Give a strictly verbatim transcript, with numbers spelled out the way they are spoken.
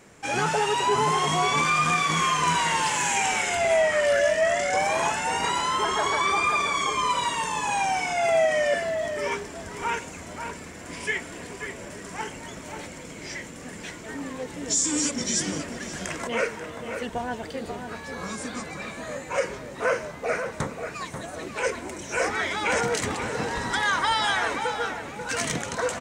Sous applaudissements. C'est le parrain vers quel parrain vers quel ah, c'est parti.